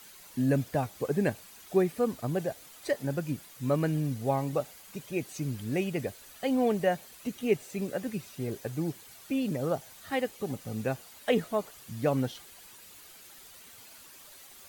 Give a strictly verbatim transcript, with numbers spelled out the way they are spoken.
ꯂꯝꯇꯥꯛꯄ ꯑꯗꯨꯅ ꯀꯣꯏꯐꯝ ꯑꯃꯗ ꯆꯠꯅꯕꯒꯤ ꯃꯃꯜ ꯋꯥꯡꯕ ꯇꯤꯀꯦꯠꯁꯤꯡ ꯂꯩꯔꯒ ꯑꯩꯉꯣꯟꯗ ꯇꯤꯀꯦꯠꯁꯤꯡ ꯑꯗꯨꯒꯤ ꯁꯦꯜ ꯑꯗꯨ ꯄꯤꯅꯕ ꯍꯥꯏꯔꯛꯄ ꯃꯇꯝꯗ ꯑꯩꯍꯥꯛ ꯌꯥꯝꯅ